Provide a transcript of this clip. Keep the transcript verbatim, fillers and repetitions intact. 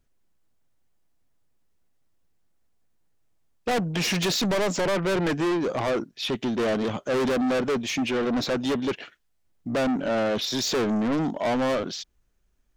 Ya düşüncesi bana zarar vermediği ha- şekilde yani eylemlerde, düşüncelerde mesela diyebilir ben e, sizi sevmiyorum ama